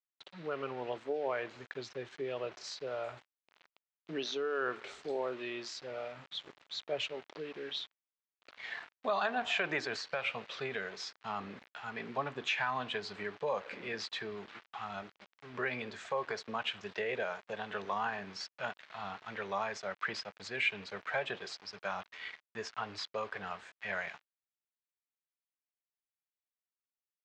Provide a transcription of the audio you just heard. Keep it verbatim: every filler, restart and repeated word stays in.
women will avoid because they feel it's uh, reserved for these uh, sort of special pleaders? Well, I'm not sure these are special pleaders. Um, I mean, one of the challenges of your book is to uh, bring into focus much of the data that underlines, uh, uh, underlies our presuppositions or prejudices about this unspoken of area.